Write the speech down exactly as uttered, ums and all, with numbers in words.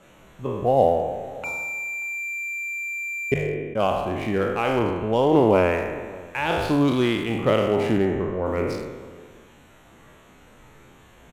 The ball. Chaos this year. I was blown away. Absolutely incredible shooting performance.